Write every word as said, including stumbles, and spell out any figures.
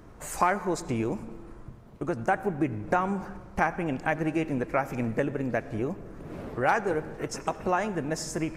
firehose to you, because that would be dumb tapping and aggregating the traffic and delivering that to you. Rather, it's applying the necessary